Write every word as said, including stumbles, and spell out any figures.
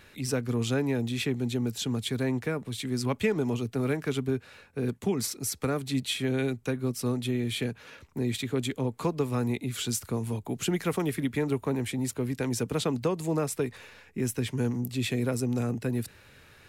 i zagrożenia. Dzisiaj będziemy trzymać rękę, a właściwie złapiemy może tę rękę, żeby puls sprawdzić tego, co dzieje się, jeśli chodzi o kodowanie i wszystko wokół. Przy mikrofonie Filip Jędruk, kłaniam się nisko, witam i zapraszam. Do dwunastej jesteśmy dzisiaj razem na antenie.